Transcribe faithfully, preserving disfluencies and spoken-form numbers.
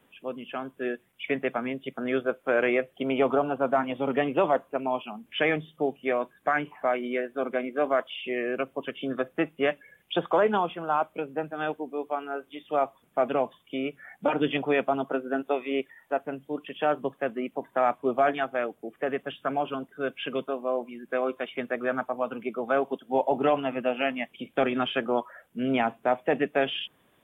przewodniczący świętej pamięci pan Józef Ryjewski mieli ogromne zadanie zorganizować samorząd, przejąć spółki od państwa i je zorganizować, rozpocząć inwestycje. Przez kolejne osiem lat prezydentem Ełku był pan Zdzisław Fadrowski. Bardzo dziękuję panu prezydentowi za ten twórczy czas, bo wtedy i powstała pływalnia w Ełku. Wtedy też samorząd przygotował wizytę Ojca Świętego Jana Pawła drugiego w Ełku. To było ogromne wydarzenie w historii naszego miasta. Wtedy też